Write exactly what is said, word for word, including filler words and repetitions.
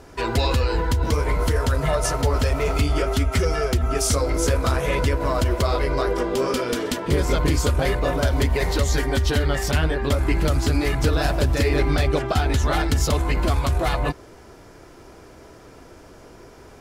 It would. Putting fear in hearts are more than any of you could. Your soul's in my hand, your body rotting like the wood. Here's a piece of paper, let me get your signature and I sign it. Blood becomes a need, dilapidated, mangled bodies rotten, souls become a problem.